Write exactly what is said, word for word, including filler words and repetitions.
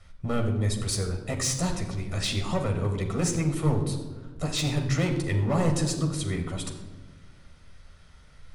murmured Miss Priscilla, ecstatically as she hovered over the glistening folds that she had draped in riotous luxury across the